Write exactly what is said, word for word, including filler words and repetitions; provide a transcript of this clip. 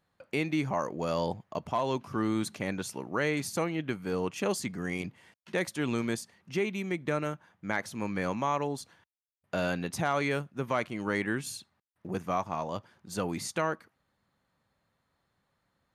Indy Hartwell, Apollo Crews, Candice LeRae, Sonya Deville, Chelsea Green, Dexter Loomis, J D McDonough, Maximum Male Models, uh, Natalia, the Viking Raiders with Valhalla, Zoe Stark,